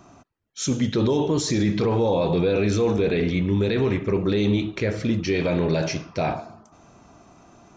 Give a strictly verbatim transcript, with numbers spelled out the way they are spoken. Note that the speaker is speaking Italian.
Subito dopo si ritrovò a dover risolvere gli innumerevoli problemi che affliggevano la città.